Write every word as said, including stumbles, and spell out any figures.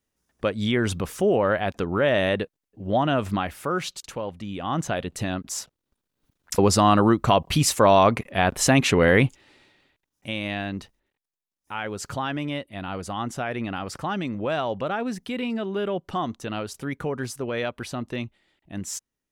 But years before at the Red, one of my first twelve D onsite attempts was on a route called Peace Frog at the Sanctuary. And I was climbing it and I was onsighting and I was climbing well, but I was getting a little pumped and I was three quarters of the way up or something. And